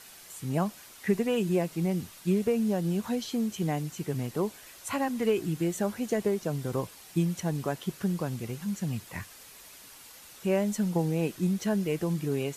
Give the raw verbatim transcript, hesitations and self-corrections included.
있으며 그들의 이야기는 일백 년이 훨씬 지난 지금에도 사람들의 입에서 회자될 정도로 인천과 깊은 관계를 형성했다. 대한성공회 인천 내동교회